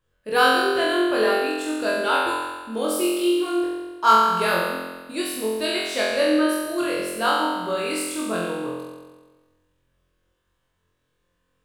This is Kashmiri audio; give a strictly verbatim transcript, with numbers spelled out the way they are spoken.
راگم تنم پلاوی چھُ کرناٹک موسیقی ہُنٛد اکھ گٮ۪وُن یُس مُختٔلِف شکلن منٛز پوٗرٕ اصلاحُک بٲعث چھُ بنیومُت۔